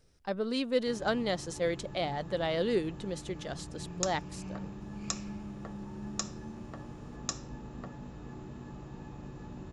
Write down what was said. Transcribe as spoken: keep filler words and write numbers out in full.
I believe it is unnecessary to add that I allude to Mister Justice Blackstone.